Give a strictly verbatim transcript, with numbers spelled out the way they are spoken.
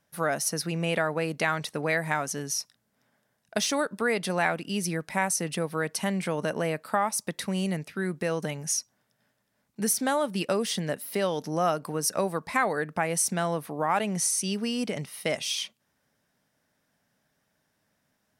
for us as we made our way down to the warehouses. A short bridge allowed easier passage over a tendril that lay across, between, and through buildings. The smell of the ocean that filled Lug was overpowered by a smell of rotting seaweed and fish.